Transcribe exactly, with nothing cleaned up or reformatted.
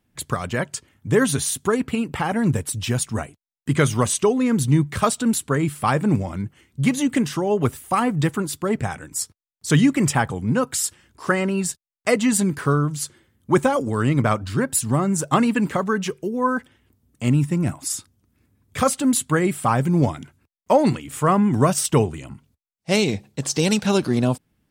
project, there's a spray paint pattern that's just right. Because Rust-Oleum's new Custom Spray five in one gives you control with five different spray patterns. So you can tackle nooks, crannies, edges, and curves without worrying about drips, runs, uneven coverage, or anything else. Custom Spray five in one. Only from Rust-Oleum. Hey, it's Danny Pellegrino.